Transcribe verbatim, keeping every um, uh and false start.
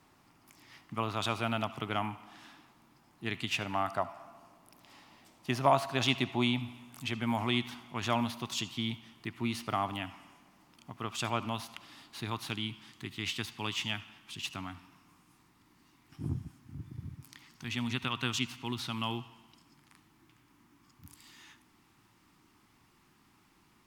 byl zařazen na program Jirky Čermáka. Ti z vás, kteří tipují, že by mohli jít o Žalm sto tři, tipují správně. A pro přehlednost si ho celý teď ještě společně přečteme. Takže můžete otevřít spolu se mnou